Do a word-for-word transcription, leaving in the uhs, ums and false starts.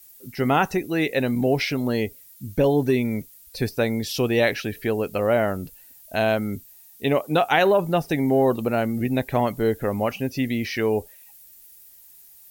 dramatically and emotionally building to things so they actually feel that they're earned. Um, you know, no, I love nothing more than when I'm reading a comic book or I'm watching a T V show